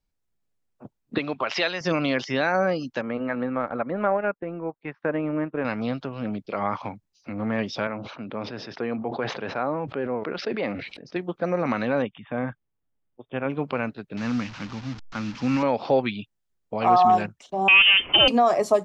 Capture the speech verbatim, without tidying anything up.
Tengo parciales en la universidad y también al misma, a la misma hora tengo que estar en un entrenamiento en mi trabajo. No me avisaron, entonces estoy un poco estresado, pero, pero estoy bien. Estoy buscando la manera de quizá buscar algo para entretenerme, algún, algún nuevo hobby o algo Ay, similar. claro. No, eso